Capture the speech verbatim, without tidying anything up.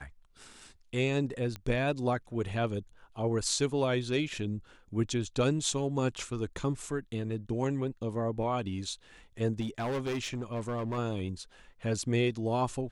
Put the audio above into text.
And as bad luck would have it, our civilization, which has done so much for the comfort and adornment of our bodies and the elevation of our minds, has made lawful